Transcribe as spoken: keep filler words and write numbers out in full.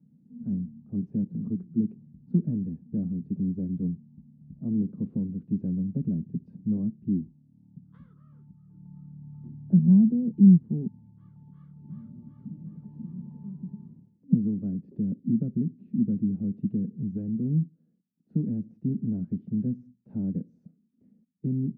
Ein Konzertrückblick zu Ende der heutigen Sendung. Am Mikrofon durch die Sendung begleitet Noah Piu. Radar Info. Soweit der Überblick über die heutige Sendung. Zuerst die Nachrichten des Tages. Im